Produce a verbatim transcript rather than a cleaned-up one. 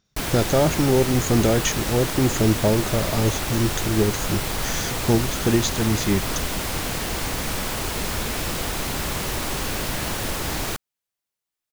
Plantagen wurden von deutschen Orten von Balka aus unterworfen und christianisiert.